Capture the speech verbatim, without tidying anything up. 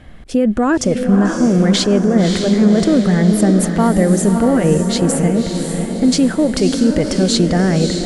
He had brought it from the home where she had lived when her little grandson's father was a boy, she said, and she hoped to keep it till she died.